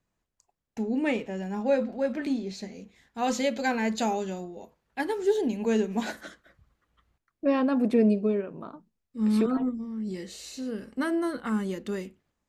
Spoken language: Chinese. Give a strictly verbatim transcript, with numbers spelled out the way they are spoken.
独美的人，然后我也不我也不理谁，然后谁也不敢来招惹我，哎，那不就是宁贵人吗？对呀，那不就是宁贵人吗？喜欢嗯，也是，那那啊也对，